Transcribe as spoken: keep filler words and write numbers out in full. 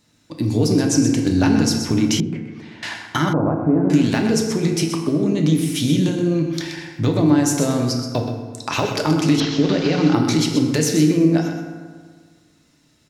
im Großen und Ganzen mit Landespolitik. Aber was wäre die Landespolitik ohne die vielen Bürgermeister, ob hauptamtlich oder ehrenamtlich? Und deswegen